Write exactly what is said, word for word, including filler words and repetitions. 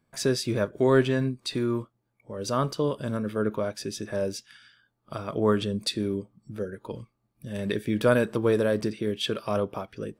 axis you have origin to horizontal, and on the vertical axis it has uh, origin to vertical. And if you've done it the way that I did here, it should auto-populate